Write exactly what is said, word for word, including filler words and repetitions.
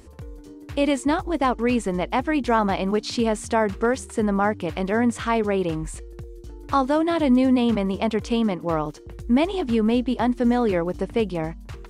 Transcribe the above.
It is not without reason that every drama in which she has starred bursts in the market and earns high ratings. Although not a new name in the entertainment world, many of you may be unfamiliar with the figure.